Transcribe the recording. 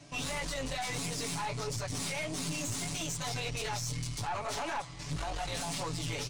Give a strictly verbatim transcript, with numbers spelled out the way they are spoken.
Legendary music icons sa ten keys cities ng Pilipinas para maghanap ng kanilang protege.